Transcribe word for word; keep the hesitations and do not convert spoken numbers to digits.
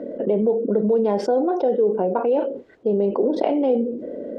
để được, được mua nhà sớm á, cho dù phải vay á, thì mình cũng sẽ nên